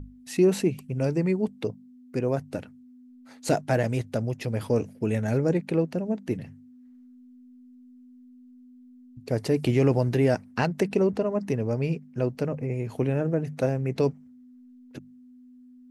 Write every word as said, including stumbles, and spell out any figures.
sí o sí, y no es de mi gusto, pero va a estar. O sea, para mí está mucho mejor Julián Álvarez que Lautaro Martínez. ¿Cachai? Que yo lo pondría antes que Lautaro Martínez. Para mí, Lautaro, eh, Julián Álvarez está en mi top